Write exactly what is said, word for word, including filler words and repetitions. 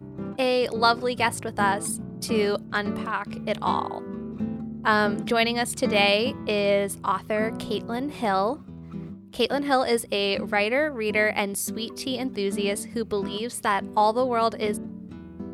a lovely guest with us to unpack it all. Um, joining us today is author Caitlin Hill. Caitlin Hill is a writer, reader, and sweet tea enthusiast who believes that all the world is